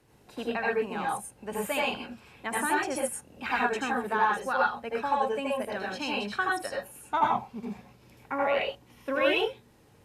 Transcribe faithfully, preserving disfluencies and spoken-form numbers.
keep everything else the same. Now, scientists have a term for that as well. They call the things that don't change constants. Oh. All right, three